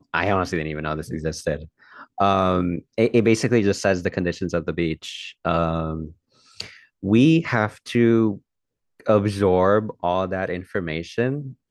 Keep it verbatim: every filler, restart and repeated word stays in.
I honestly didn't even know this existed. Um, it, it basically just says the conditions of the beach. Um, we have to absorb all that information